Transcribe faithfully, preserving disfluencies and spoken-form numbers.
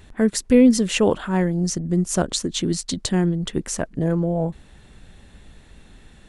Her experience of short hirings had been such that she was determined to accept no more.